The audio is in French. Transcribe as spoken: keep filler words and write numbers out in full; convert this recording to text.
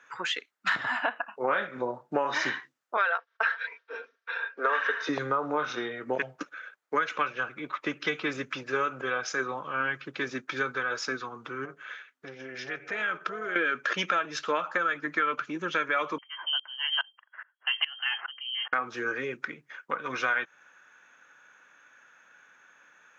crochet. Ouais, bon, moi aussi. Voilà. Non, effectivement, moi j'ai bon, ouais, je pense que j'ai écouté quelques épisodes de la saison un, quelques épisodes de la saison deux. J'étais un peu pris par l'histoire quand même à quelques reprises. J'avais hâte au faire durer et puis ouais, donc j'arrête.